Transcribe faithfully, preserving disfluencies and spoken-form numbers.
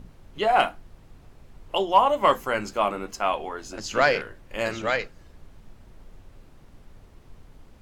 Yeah. A lot of our friends got into Tout Wars this That's year. Right. And That's right.